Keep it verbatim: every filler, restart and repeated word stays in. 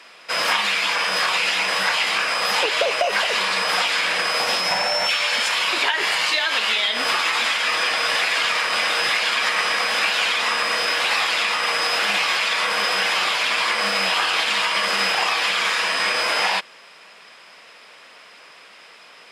Got its job again.